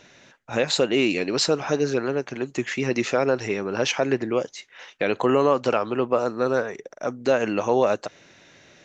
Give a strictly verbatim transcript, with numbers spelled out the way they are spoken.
هيحصل ايه؟ يعني مثلا حاجة زي اللي انا كلمتك فيها دي فعلا هي ملهاش حل دلوقتي. يعني كل اللي انا اقدر اعمله بقى ان انا ابدأ اللي هو